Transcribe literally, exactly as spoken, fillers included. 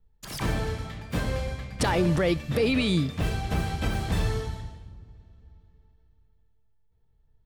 Time break, baby!